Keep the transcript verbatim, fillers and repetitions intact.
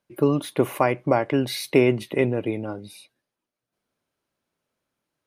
Vehicles to fight battles staged in arenas.